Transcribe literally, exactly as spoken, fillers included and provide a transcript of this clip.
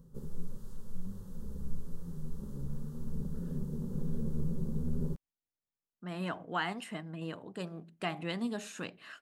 没有，完全没有，我感感觉那个水